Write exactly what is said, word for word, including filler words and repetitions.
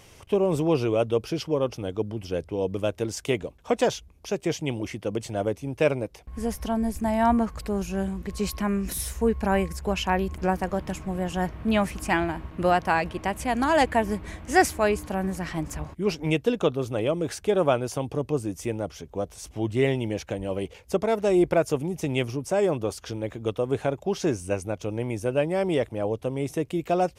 którą złożyła do przyszłorocznego budżetu obywatelskiego. Chociaż przecież nie musi to być nawet internet. Ze strony znajomych, którzy gdzieś tam swój projekt zgłaszali, dlatego też mówię, że nieoficjalna była ta agitacja, no ale każdy ze swojej strony zachęcał. Już nie tylko do znajomych skierowane są propozycje na przykład spółdzielni mieszkaniowej. Co prawda jej pracownicy nie wrzucają do skrzynek gotowych arkuszy z zaznaczonymi zadaniami, jak miało to miejsce kilka lat